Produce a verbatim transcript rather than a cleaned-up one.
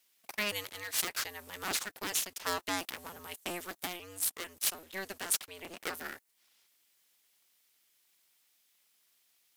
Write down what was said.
create an intersection of my most requested topic and one of my favorite things, and so you're the best community ever.